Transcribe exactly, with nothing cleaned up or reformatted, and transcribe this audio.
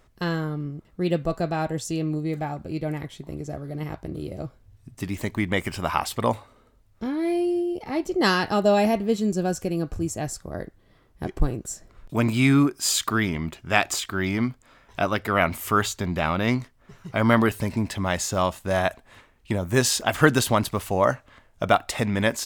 um, read a book about or see a movie about, but you don't actually think is ever going to happen to you. Did you think we'd make it to the hospital? I I did not, although I had visions of us getting a police escort at points. When you screamed that scream at like around First and Downing, I remember thinking to myself that, you know, this, I've heard this once before, about ten minutes